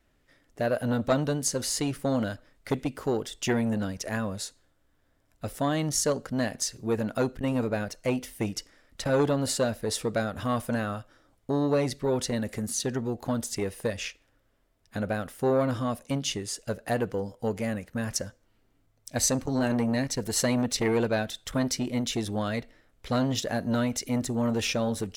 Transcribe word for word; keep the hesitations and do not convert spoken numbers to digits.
that an abundance of sea fauna could be caught during the night hours. A fine silk net with an opening of about eight feet, towed on the surface for about half an hour, always brought in a considerable quantity of fish, and about four and a half inches of edible organic matter. A simple landing net of the same material, about twenty inches wide, plunged at night into one of the shoals of